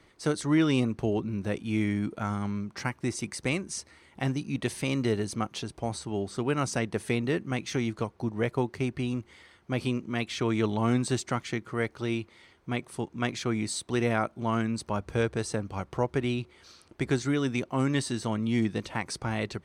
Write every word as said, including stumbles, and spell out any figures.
So it's really important that you um, track this expense and that you defend it as much as possible. So when I say defend it, make sure you've got good record keeping, making make sure your loans are structured correctly, make for, make sure you split out loans by purpose and by property, because really the onus is on you, the taxpayer, to